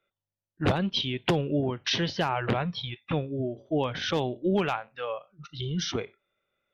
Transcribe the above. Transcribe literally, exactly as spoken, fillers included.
软体动物吃下软体动物或受污染的饮水。